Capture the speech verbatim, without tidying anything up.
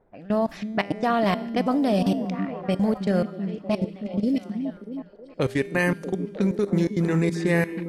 Bạn Lô, bạn cho là cái vấn đề hiện tại về môi trường đang ở Ở Việt Nam cũng tương tự như Indonesia.